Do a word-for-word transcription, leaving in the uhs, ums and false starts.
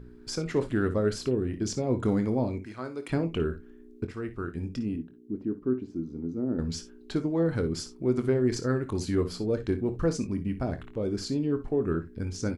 The central figure of our story is now going along behind the counter, the draper indeed, with your purchases in his arms, to the warehouse, where the various articles you have selected will presently be packed by the senior porter and sent